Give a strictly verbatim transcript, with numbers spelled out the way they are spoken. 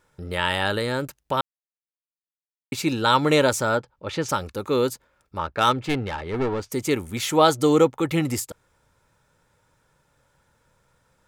न्यायालयांत पांच वर्सां लांबणेर आसात अशें सांगतकच म्हाका आमचे न्यायवेवस्थेचेर विश्वास दवरप कठीण दिसता.